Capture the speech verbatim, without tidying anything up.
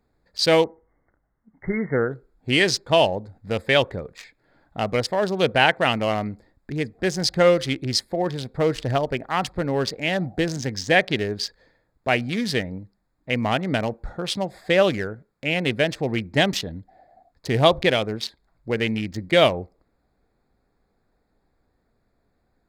So Teaser, he is called the fail coach. Uh, but as far as a little bit of background on him, he's a business coach. He, he's forged his approach to helping entrepreneurs and business executives by using a monumental personal failure and eventual redemption to help get others where they need to go.